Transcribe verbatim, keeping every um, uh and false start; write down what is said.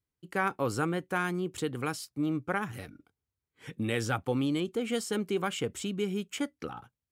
říká o zametání před vlastním prahem. Nezapomínejte, že jsem ty vaše příběhy četla.